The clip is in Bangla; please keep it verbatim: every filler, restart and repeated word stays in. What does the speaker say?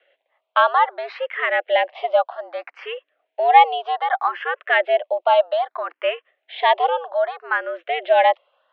আমার বেশি খারাপ লাগছে যখন দেখছি ওরা নিজেদের অসৎ কাজের উপায় বের করতে সাধারণ গরিব মানুষদের জড়াচ্ছে।